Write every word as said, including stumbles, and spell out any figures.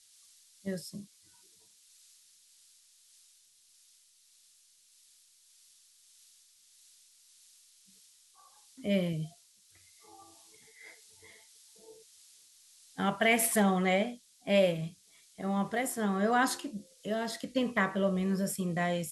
Eu sei. É, é uma pressão, né? É, é uma pressão. Eu acho que eu acho que tentar pelo menos assim dar